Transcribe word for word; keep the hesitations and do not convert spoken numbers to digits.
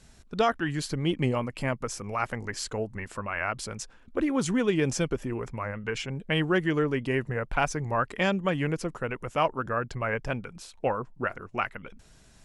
The doctor used to meet me on the campus and laughingly scold me for my absence, but he was really in sympathy with my ambition, and he regularly gave me a passing mark and my units of credit without regard to my attendance, or rather lack of it.